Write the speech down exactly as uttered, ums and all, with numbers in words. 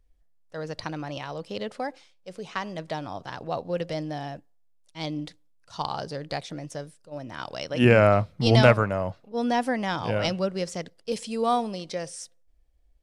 there was a ton of money allocated for. If we hadn't have done all that, what would have been the end cause or detriments of going that way? Like, yeah, we'll know, never know. We'll never know. Yeah. And would we have said, if you only just